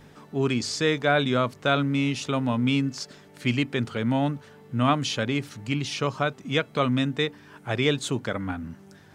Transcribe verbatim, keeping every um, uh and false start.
Uri Segal, Yoav Talmi, Shlomo Mintz, Philippe Entremont, Noam Sharif, Gil Shohat y actualmente Ariel Zuckerman.